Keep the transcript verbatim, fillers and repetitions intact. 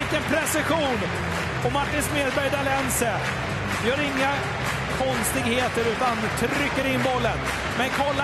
Vilken precision! Och Martin Smedberg Dalense gör inga konstigheter utan trycker in bollen. Men kolla